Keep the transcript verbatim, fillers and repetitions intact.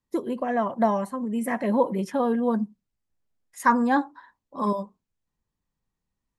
Ví dụ đi qua lò đò xong rồi đi ra cái hội đấy chơi luôn. Xong nhá. Ờ.